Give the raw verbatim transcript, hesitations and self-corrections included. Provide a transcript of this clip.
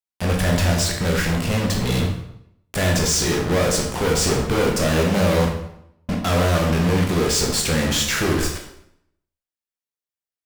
and a fantastic notion came to me. Fantasy it was, of course, yet built, I know, around a nucleus of strange truth.